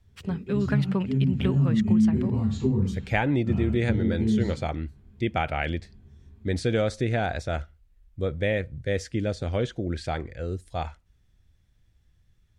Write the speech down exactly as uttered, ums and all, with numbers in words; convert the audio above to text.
med udgangspunkt i Den Blå Højskolesangbog. Så kernen i det, det er jo det her med, at man synger sammen. Det er bare dejligt. Men så er det også det her, altså, hvad, hvad skiller så højskolesang ad fra